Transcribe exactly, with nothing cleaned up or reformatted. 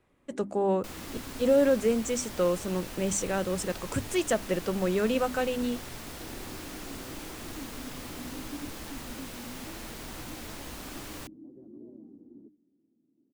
えっとこうい、いろいろ前置詞とその名詞が動詞がとかくっついちゃってるともうより分かりに